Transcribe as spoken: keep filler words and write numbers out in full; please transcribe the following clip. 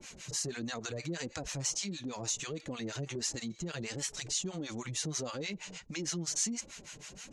C'est le nerf de la guerre et pas facile de rassurer quand les règles sanitaires et les restrictions évoluent sans arrêt, mais on sait